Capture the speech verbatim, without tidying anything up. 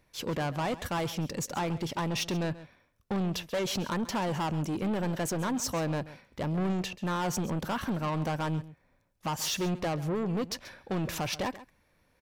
oder weitreichend ist eigentlich eine Stimme und welchen Anteil haben die inneren Resonanzräume, der Mund-, Nasen- und Rachenraum daran? Was schwingt da wo mit und verstärkt